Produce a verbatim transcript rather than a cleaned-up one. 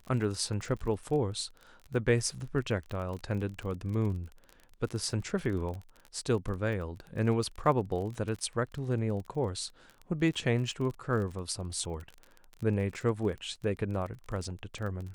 Under the centripetal force, the base of the projectile tended toward the moon, but the centrifugal still prevailed, and it was probable that its rectilineal course would be changed to a curve of some sort, the nature of which they could not at present determine.